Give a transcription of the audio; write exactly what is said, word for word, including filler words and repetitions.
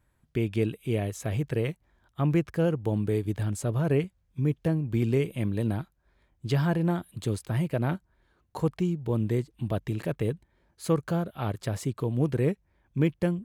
ᱯᱮᱜᱮᱞ ᱮᱭᱟᱭ ᱥᱟᱹᱦᱤᱛ ᱨᱮ ᱟᱢᱵᱮᱫᱽᱠᱚᱨ ᱵᱚᱢᱵᱮ ᱵᱤᱫᱷᱟᱱᱥᱚᱵᱷᱟ ᱨᱮ ᱢᱤᱫᱴᱟᱝ ᱵᱤᱞ ᱮ ᱮᱢ ᱞᱮᱱᱟ, ᱡᱟᱦᱟᱸ ᱨᱮᱱᱟᱜ ᱡᱚᱥ ᱛᱟᱦᱮᱸ ᱠᱟᱱᱟ ᱠᱷᱚᱛᱤ ᱵᱚᱱᱫᱮᱡ ᱵᱟᱹᱛᱤᱞ ᱠᱟᱛᱮᱫ ᱥᱚᱨᱠᱟᱨ ᱟᱨ ᱪᱟᱹᱥᱤ ᱠᱚ ᱢᱩᱫᱽᱨᱮ ᱢᱤᱫᱴᱟᱝ